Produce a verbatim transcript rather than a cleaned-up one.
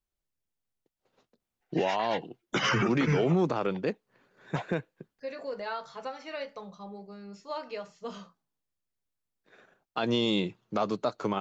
와우. 우리 너무 다른데? 그리고 내가 가장 싫어했던 과목은 수학이었어. 아니, 나도 딱 그